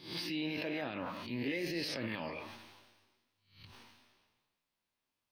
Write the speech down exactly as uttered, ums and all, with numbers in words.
Sì, in italiano, inglese e spagnolo.